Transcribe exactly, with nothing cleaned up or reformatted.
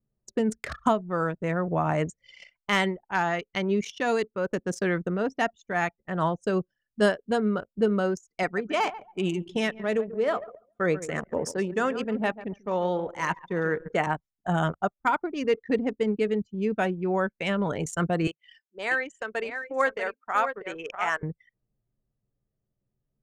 husbands cover their wives, and uh, and you show it both at the sort of the most abstract and also the the m- the most everyday. You can't write a will, for example, so you don't even have control after death uh, of property that could have been given to you by your family. Somebody marries somebody for their property, and